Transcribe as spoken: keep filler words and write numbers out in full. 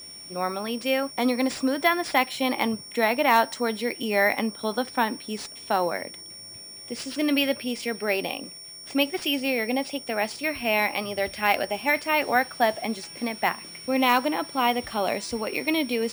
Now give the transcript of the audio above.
normally do, and you're going to smooth down the section and drag it out towards your ear and pull the front piece forward. This is going to be the piece you're braiding. To make this easier, you're going to take the rest of your hair and either tie it with a hair tie or a clip and just pin it back. We're now going to apply the color, so what you're going to do is